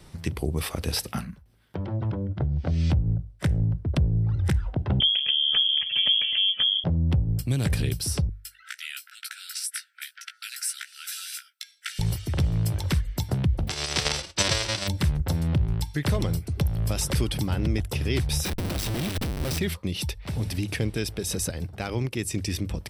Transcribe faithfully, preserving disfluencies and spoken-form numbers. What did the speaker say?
Die Probefahrt ist an. Männerkrebs. Willkommen. Was tut man mit Krebs? Was hilft, was hilft nicht? Und wie könnte es besser sein? Darum geht es in diesem Podcast.